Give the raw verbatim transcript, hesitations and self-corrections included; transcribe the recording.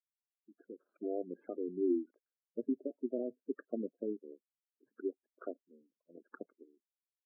Into a swarm the shadow moved. As he kept his eyes fixed on the table, his grip pressing on its couplings.